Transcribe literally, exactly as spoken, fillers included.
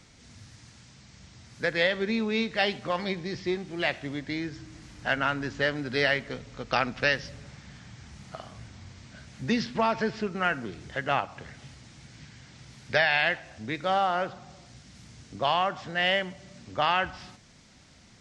that every week I commit these sinful activities and on the seventh day I confess. Uh, this process should not be adopted. That because God's name, God's